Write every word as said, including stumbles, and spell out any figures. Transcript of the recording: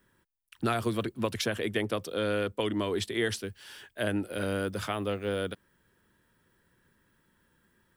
Nou ja, goed, wat ik, wat ik zeg, ik denk dat uh, Podimo is de eerste. En uh, er gaan er... Uh,